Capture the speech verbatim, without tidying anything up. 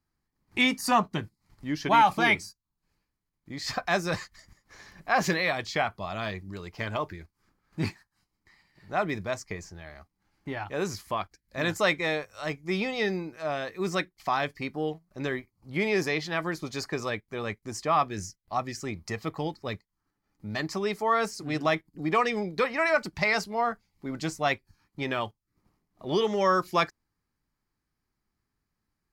Eat something. You should wow, eat food. Wow, thanks. You sh- as a as an A I chatbot, I really can't help you. That would be the best case scenario. Yeah. Yeah, this is fucked. And yeah. it's like uh, like the union, uh, it was like five people, and their unionization efforts was just because like they're like, this job is obviously difficult, like mentally for us. Mm-hmm. We'd like, we don't even, don't, you don't even have to pay us more. We would just like, you know, a little more flexible.